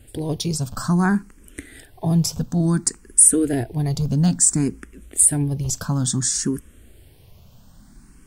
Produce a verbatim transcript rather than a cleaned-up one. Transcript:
blotches of colour onto the board so that when I do the next step, some of these colours will show.